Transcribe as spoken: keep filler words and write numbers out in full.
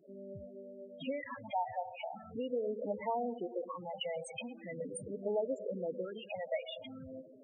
True contact healthcare. We believe in empowering people to measure independence with the latest in mobility innovation.